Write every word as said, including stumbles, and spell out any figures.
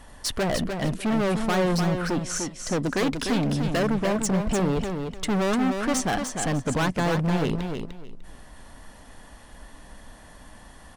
spread, and funeral fires increase, till the great king, without a ransom paid, to her own Crissa sends the black-eyed maid.